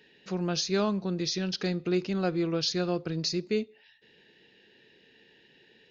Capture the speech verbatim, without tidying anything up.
informació en condicions que impliquin la violació del principi